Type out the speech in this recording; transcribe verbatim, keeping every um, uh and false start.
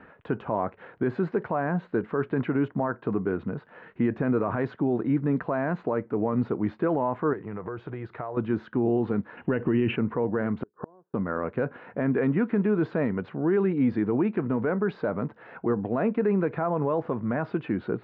to talk. This is the class that first introduced Mark to the business. He attended a high school evening class like the ones that we still offer at universities, colleges, schools, and recreation programs across America, and, and you can do the same. It's really easy. The week of November seventh, we're blanketing the Commonwealth of Massachusetts